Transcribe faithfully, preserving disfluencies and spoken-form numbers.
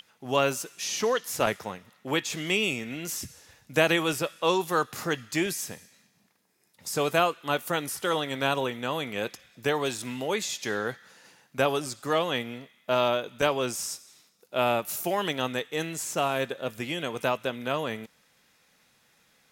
was short cycling, which means that it was overproducing. So without my friends Sterling and Natalie knowing it, there was moisture that was growing, uh, that was uh, forming on the inside of the unit without them knowing.